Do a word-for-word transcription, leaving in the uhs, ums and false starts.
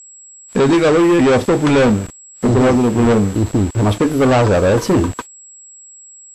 Ε, λίγα λόγια για αυτό που λέμε. Το mm-hmm. που λέμε. Mm-hmm. Θα μας πείτε το Λάζαρο, έτσι.